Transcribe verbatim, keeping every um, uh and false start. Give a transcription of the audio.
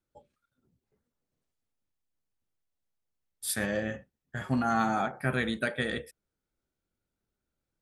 Sí, es una carrerita que